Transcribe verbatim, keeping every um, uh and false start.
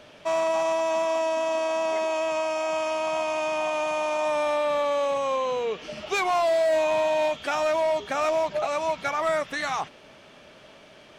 De boca, de boca, de boca, de boca la bestia.